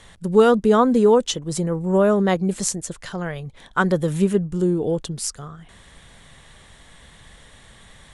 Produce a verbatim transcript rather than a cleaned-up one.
The world beyond the orchard was in a royal magnificence of colouring under the vivid blue autumn sky.